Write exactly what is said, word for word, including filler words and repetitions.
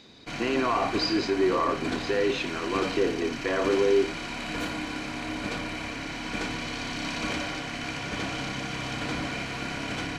Main offices of the organization are located in Beverly,